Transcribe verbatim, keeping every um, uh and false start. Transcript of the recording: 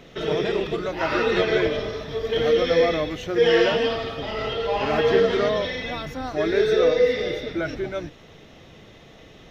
ସମ୍ପୂର୍ଣ୍ଣ କାର୍ଯ୍ୟକ୍ରମରେ ଭାଗ ନେବାର ଅବସର ମିଳିଲା। ରାଜେନ୍ଦ୍ର କଲେଜର ପ୍ଲାଟିନମ୍